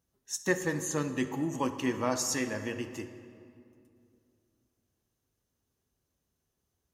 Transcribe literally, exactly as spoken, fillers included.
Stephenson découvre qu'Eva sait la vérité.